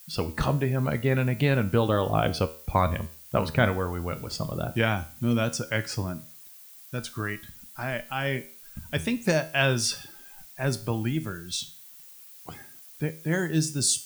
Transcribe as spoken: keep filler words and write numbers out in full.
So we come to him again and again and build our lives upon him. That was kind of where we went with some of that. Yeah, no, that's excellent. That's great. I I I think that as as believers, there, there is this